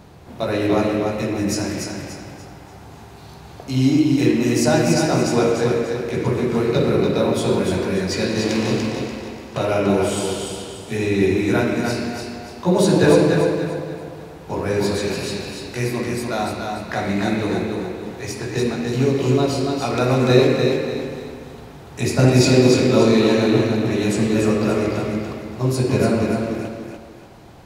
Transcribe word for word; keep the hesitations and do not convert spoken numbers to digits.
para llevar el mensaje. Y el mensaje es tan fuerte que, por ejemplo, ahorita preguntaron sobre la credencial de vida para los eh, migrantes. ¿Cómo se enteró? Por redes sociales, que es lo que está caminando este tema. Y otros más hablaron de él. Están diciendo que Claudio ya ganó, que ya es un mero trámite. ¿Dónde se enteraron?